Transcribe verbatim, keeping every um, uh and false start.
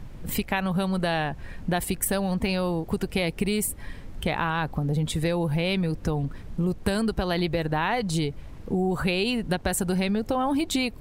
ficar no ramo da, da ficção. Ontem eu cutuquei a Cris, que é, ah, quando a gente vê o Hamilton lutando pela liberdade, o rei da peça do Hamilton é um ridículo.